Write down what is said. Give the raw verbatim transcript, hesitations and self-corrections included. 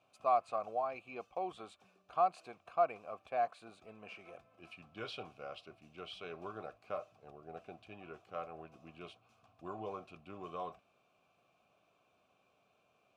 Thoughts on why he opposes constant cutting of taxes in Michigan. If you disinvest, if you just say we're going to cut and we're going to continue to cut and we, we just we're willing to do without